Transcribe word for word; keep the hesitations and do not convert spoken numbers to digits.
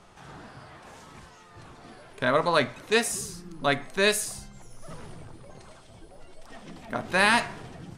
Okay, what about like this? Like this? Got that.